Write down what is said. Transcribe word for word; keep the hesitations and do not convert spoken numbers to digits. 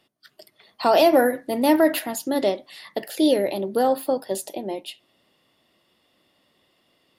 However, they never transmitted a clear and well-focused image.